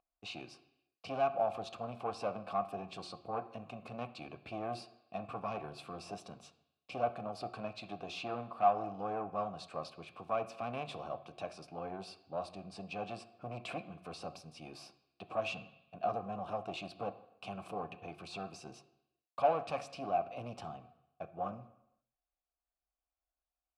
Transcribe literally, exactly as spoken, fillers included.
issues. T LAP offers twenty-four seven confidential support and can connect you to peers and providers for assistance. T LAP can also connect you to the Sheeran Crowley Lawyer Wellness Trust, which provides financial help to Texas lawyers, law students, and judges who need treatment for substance use, depression, and other mental health issues but can't afford to pay for services. Call or text T LAP anytime at one